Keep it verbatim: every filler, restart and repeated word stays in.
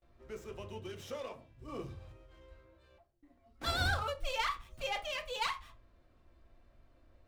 بصفته ضيف شرف. اوه تيا تيا تيا تيا